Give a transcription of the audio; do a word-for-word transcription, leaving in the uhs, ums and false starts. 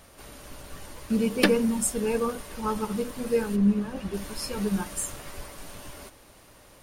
Il est également célèbre pour avoir découvert les nuages de poussière de Mars.